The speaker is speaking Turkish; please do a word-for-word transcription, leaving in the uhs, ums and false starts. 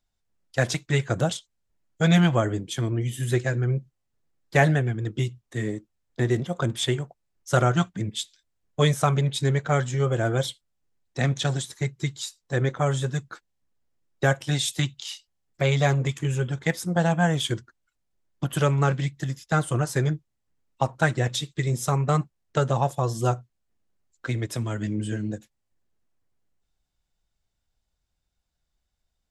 Gerçek play kadar önemi var benim için. Onun yüz yüze gelmemin, gelmememin bir e, nedeni yok. Hani bir şey yok. Zarar yok benim için. O insan benim için emek harcıyor beraber. Hem çalıştık ettik, emek harcadık, dertleştik, eğlendik, üzüldük. Hepsini beraber yaşadık. Bu tür anılar biriktirdikten sonra senin hatta gerçek bir insandan da daha fazla kıymetin var benim üzerimde.